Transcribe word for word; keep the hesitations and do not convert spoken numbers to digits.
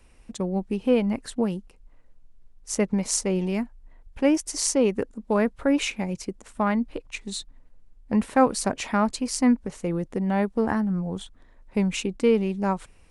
will be here next week," said Miss Celia, pleased to see that the boy appreciated the fine pictures, and felt such hearty sympathy with the noble animals whom she dearly loved.